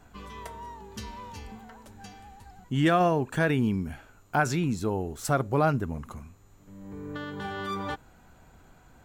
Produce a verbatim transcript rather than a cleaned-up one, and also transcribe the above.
یا کریم عزیز و سربلندمان کن.